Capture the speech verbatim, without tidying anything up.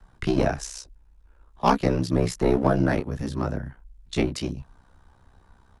P S Hawkins may stay one night with his mother. J T